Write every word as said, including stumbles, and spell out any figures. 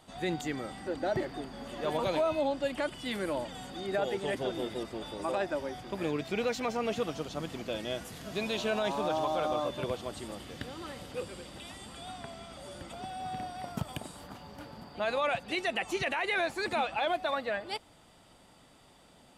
全チーム。誰が来る？いや、わかんない。ここはもう本当に各チームのリーダー的な人に任せた方がいいですよ。特に俺鶴ヶ島さんの人とちょっと喋ってみたいね。全然知らない人たちばっかりだからさ、鶴ヶ島チームなんて。ナイスボール。ちいちゃんだ、ちいちゃん大丈夫。鈴鹿謝った方がいいんじゃない？